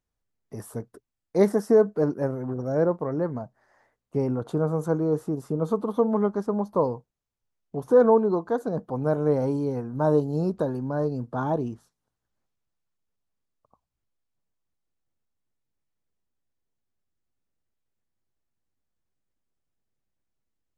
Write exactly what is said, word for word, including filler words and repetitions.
Exacto. Ese ha sido el, el verdadero problema, que los chinos han salido a decir, si nosotros somos los que hacemos todo, ustedes lo único que hacen es ponerle ahí el Made in Italy, Made in Paris.